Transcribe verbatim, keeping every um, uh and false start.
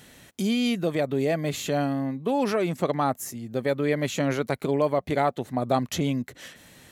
I dowiadujemy się dużo informacji. Dowiadujemy się, że ta królowa piratów, Madame Ching,